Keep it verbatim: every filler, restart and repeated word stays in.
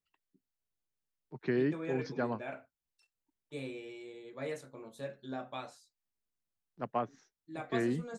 Ok, Y te voy a ¿cómo se llama? recomendar que vayas a conocer La Paz. La Paz. La Ok, Paz es una